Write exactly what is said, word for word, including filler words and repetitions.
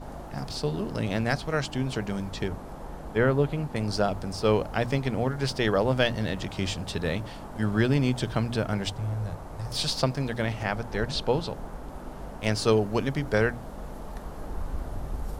Absolutely, and that's what our students are doing too. They're looking things up, and so I think in order to stay relevant in education today, we really need to come to understand that it's just something they're going to have at their disposal. And so wouldn't it be better